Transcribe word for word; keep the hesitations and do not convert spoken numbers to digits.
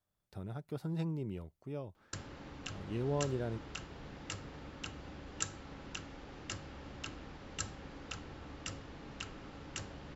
저는 학교 선생님이었고요. 예원이라는